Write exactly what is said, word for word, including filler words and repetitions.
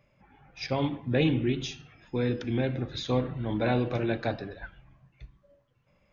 John Bainbridge fue el primer profesor nombrado para la cátedra.